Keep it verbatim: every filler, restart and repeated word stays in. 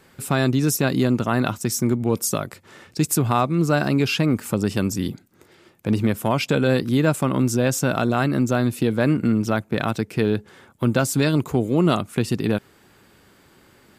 feiern dieses Jahr ihren dreiundachtzigsten Geburtstag. Sich zu haben sei ein Geschenk, versichern sie. Wenn ich mir vorstelle, jeder von uns säße allein in seinen vier Wänden, sagt Beate Kill, und das während Corona, pflichtet ihr